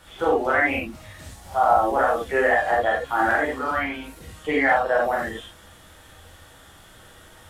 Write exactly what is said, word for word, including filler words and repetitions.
still learning uh, what I was good at at that time. I didn't really figure out that I wanted to just